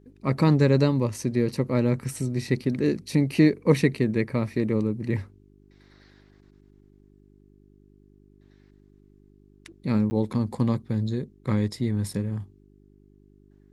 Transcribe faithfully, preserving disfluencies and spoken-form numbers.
Akan dereden bahsediyor çok alakasız bir şekilde. Çünkü o şekilde kafiyeli olabiliyor. Yani Volkan Konak bence gayet iyi mesela.